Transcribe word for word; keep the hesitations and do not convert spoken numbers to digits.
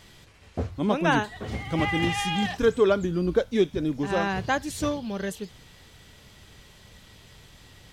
Maman, comment tu es si très tôt l'ambi, nous nous gosa. Ah, t'as dit ça, mon respect.